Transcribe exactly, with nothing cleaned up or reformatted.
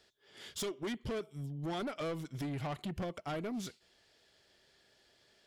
So we put one of the hockey puck items